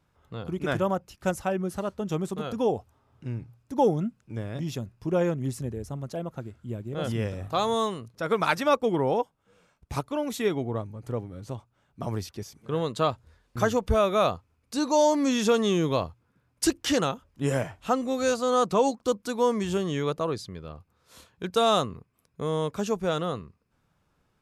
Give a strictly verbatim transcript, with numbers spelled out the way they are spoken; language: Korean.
네. 그렇게 네. 드라마틱한 삶을 살았던 점에서도 네. 뜨거워 음. 뜨거운 네. 뮤지션 브라이언 윌슨에 대해서 한번 짤막하게 이야기해봤습니다. 네. 예. 다음은 자 그럼 마지막 곡으로 박근홍 씨의 곡으로 한번 들어보면서 마무리 짓겠습니다. 그러면 자 카시오페아가 뜨거운 뮤지션인 이유가 특히나 예. 한국에서나 더욱더 뜨거운 뮤지션인 이유가 따로 있습니다. 일단 어, 카시오페아는